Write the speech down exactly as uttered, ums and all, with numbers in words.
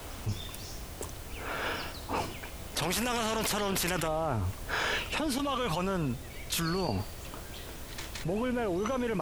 정신 나간 사람처럼 지내다 현수막을 거는 줄로 목을 맬 올가미를